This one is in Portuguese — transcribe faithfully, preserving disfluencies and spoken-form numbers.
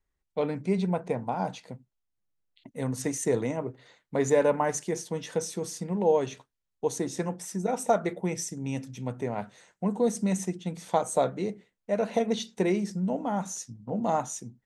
A Olimpíada de Matemática, eu não sei se você lembra, mas era mais questões de raciocínio lógico. Ou seja, você não precisava saber conhecimento de matemática. O único conhecimento que você tinha que fa saber era a regra de três no máximo, no máximo.